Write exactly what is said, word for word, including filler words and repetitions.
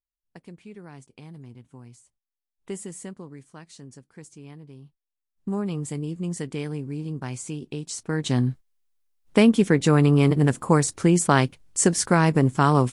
A computerized animated voice. This is Simple Reflections of Christianity. Mornings and Evenings, a daily reading by C H Spurgeon. Thank you for joining in, and of course please like, subscribe and follow.